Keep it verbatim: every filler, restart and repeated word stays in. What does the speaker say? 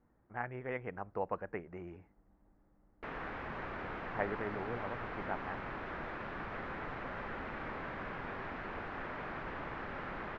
หน้านี้ก็ยังเห็นทำตัวปกติดีใครจะไปรู้ว่าเขาคิดแบบนั้น